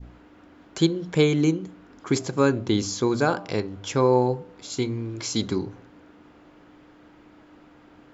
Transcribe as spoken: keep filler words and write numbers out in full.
Tin Pei Ling Christopher De Souza and Choor Singh Sidhu